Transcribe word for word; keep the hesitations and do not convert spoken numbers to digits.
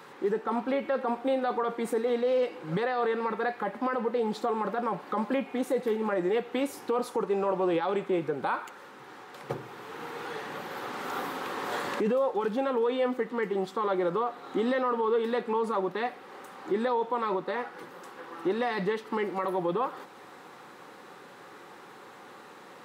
ಇದು ಕಂಪ್ಲೀಟ್ ಕಂಪ್ನಿಯಿಂದ ಕೊಡೋ ಪೀಸಲ್ಲಿ ಇಲ್ಲಿ ಬೇರೆ ಅವ್ರು ಏನು ಮಾಡ್ತಾರೆ ಕಟ್ ಮಾಡಿಬಿಟ್ಟು ಇನ್ಸ್ಟಾಲ್ ಮಾಡ್ತಾರೆ. ನಾವು ಕಂಪ್ಲೀಟ್ ಪೀಸೇ ಚೇಂಜ್ ಮಾಡಿದ್ದೀನಿ. ಪೀಸ್ ತೋರಿಸ್ಕೊಡ್ತೀನಿ ನೋಡ್ಬೋದು ಯಾವ ರೀತಿ ಐತೆ ಅಂತ. ಇದು original O E M fitment install ಆಗಿರೋದು. ಇಲ್ಲೇ ನೋಡ್ಬೋದು, ಇಲ್ಲೇ ಕ್ಲೋಸ್ ಆಗುತ್ತೆ, ಇಲ್ಲೇ ಓಪನ್ ಆಗುತ್ತೆ, ಇಲ್ಲೇ ಅಡ್ಜಸ್ಟ್ಮೆಂಟ್ ಮಾಡ್ಕೋಬೋದು.